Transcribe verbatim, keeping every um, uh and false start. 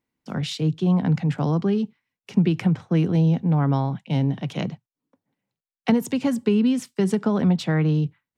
or shaking uncontrollably can be completely normal in a kid. And it's because babies' physical immaturity